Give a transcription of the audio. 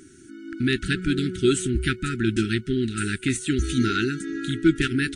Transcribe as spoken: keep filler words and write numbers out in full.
Mais très peu d'entre eux sont capables de répondre à la question finale, qui peut permettre